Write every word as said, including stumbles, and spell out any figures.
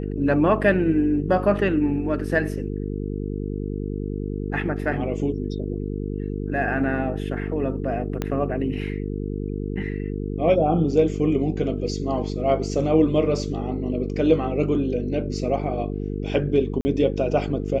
لما هو كان بقى قاتل متسلسل، احمد فهمي. معرفوش بصراحة. لا انا اشرحهولك بقى، بتفرج عليه. اه يا عم زي الفل، ممكن ابقى اسمعه بصراحة، بس انا اول مرة اسمع عنه. انا بتكلم عن رجل العناب بصراحة، بحب الكوميديا بتاعت احمد فهمي.